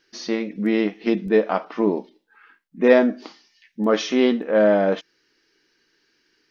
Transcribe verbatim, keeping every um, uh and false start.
saying we hit the approve. Then machine uh,